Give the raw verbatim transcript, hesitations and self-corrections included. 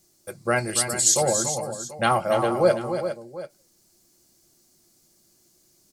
that brandished the sword now held a whip.